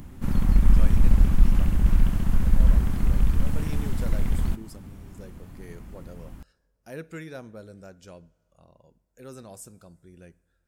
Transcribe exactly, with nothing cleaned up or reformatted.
So I hit something. Alright, alright. But he knew that I used to do something. He's like, okay, whatever. I did pretty damn well in that job. Uh, it was an awesome company. Like,